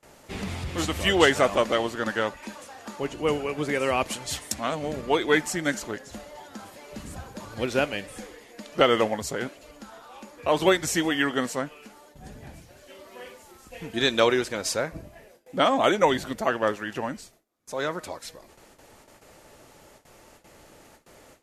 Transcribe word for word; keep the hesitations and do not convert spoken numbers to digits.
There's a few ways I thought that was going to go. What, what, what was the other options? Uh, well, wait, wait, see next week. What does that mean? That I don't want to say it. I was waiting to see what you were going to say. You didn't know what he was going to say? No, I didn't know he was going to talk about his rejoins. That's all he ever talks about.